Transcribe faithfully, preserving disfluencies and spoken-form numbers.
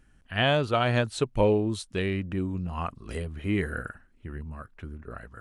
"As I had supposed, they do not live here," he remarked to the driver.